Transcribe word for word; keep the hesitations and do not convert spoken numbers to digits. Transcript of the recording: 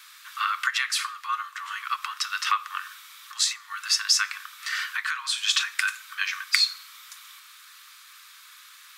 uh, projects from the bottom drawing up onto the top one. We'll see more of this in a second. I could also just type the measurements.